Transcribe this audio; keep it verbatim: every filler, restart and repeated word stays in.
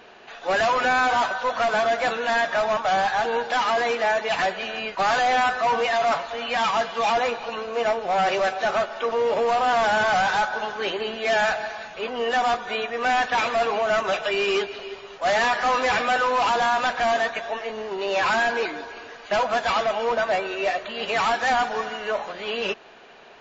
ولولا رهطك لرجمناك وما أنت علينا بعزيز. قال يا قوم أرهطي أعز عليكم من الله واتخذتموه وراءكم ظهريا إن ربي بما تعملون محيط. ويا قوم اعملوا على مكانتكم إني عامل سوف تعلمون من يأتيه عذاب يخزيه